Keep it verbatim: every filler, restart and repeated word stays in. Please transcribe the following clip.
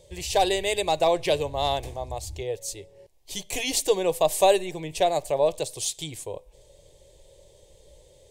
lisciare le mele, ma da oggi a domani, mamma scherzi. Chi Cristo me lo fa fare di cominciare un'altra volta sto schifo?